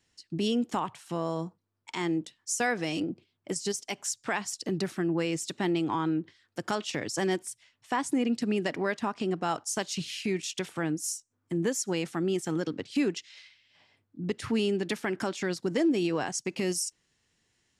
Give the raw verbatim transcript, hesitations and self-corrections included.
being thoughtful and serving is just expressed in different ways depending on the cultures. And it's fascinating to me that we're talking about such a huge difference in this way. For me, it's a little bit huge between the different cultures within the U S, because